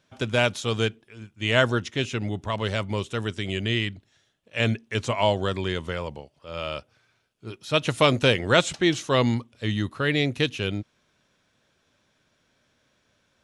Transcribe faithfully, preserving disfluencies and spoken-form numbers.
Did that so that the average kitchen will probably have most everything you need, and it's all readily available. Uh, such a fun thing. Recipes from a Ukrainian kitchen.